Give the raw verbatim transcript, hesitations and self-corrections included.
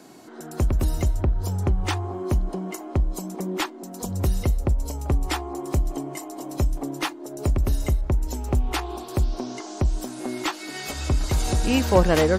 ఈ four hundred